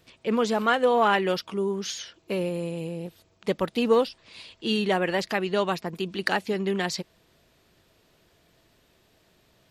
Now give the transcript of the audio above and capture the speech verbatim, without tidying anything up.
Hemos llamado a los clubs eh, deportivos y la verdad es que ha habido bastante implicación de una